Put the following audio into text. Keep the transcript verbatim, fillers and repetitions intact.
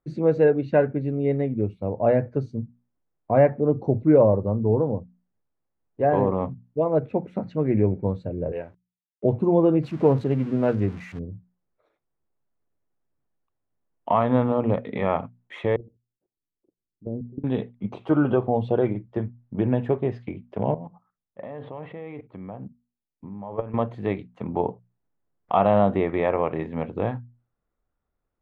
Birisi mesela bir şarkıcının yerine gidiyorsun abi. Ayaktasın. Ayakların kopuyor ağrıdan, doğru mu? Yani Doğru. bana çok saçma geliyor bu konserler ya. Oturmadan hiçbir konsere gidilmez diye düşünüyorum. Aynen öyle ya. Şey, ben şimdi iki türlü de konsere gittim. Birine çok eski gittim ama en son şeye gittim ben. Mabel Matiz'e gittim bu. Arena diye bir yer var İzmir'de.